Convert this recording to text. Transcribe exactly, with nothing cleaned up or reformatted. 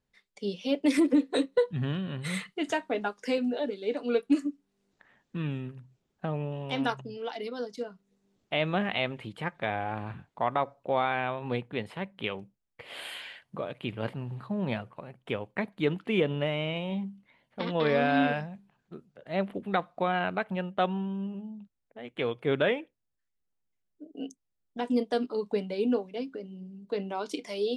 Thì hết. Ừm hứm, ừm hứm. Thế chắc phải đọc thêm nữa để lấy động lực. Ừm, Em đọc xong loại đấy bao giờ chưa? em á, em thì chắc là có đọc qua mấy quyển sách kiểu gọi là kỷ luật không nhỉ, gọi là kiểu cách kiếm tiền này, À, xong rồi à. à, em cũng đọc qua Đắc Nhân Tâm đấy, kiểu kiểu đấy. Đắc Nhân Tâm, ừ, quyền đấy nổi đấy, quyền quyền đó chị thấy